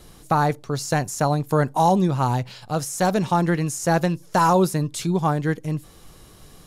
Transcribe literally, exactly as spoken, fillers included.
five percent, selling for an all-new high of seven hundred seven thousand two hundred